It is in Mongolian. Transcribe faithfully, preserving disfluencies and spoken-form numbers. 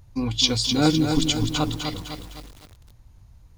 Учраас нойрны хүч тод тод.